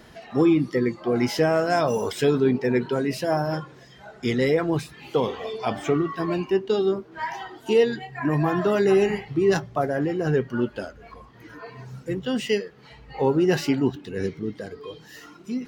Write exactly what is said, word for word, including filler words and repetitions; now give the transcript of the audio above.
muy intelectualizada o pseudo intelectualizada, y leíamos todo, absolutamente todo, y él nos mandó a leer Vidas paralelas de Plutarco. Entonces, o Vidas ilustres de Plutarco. Y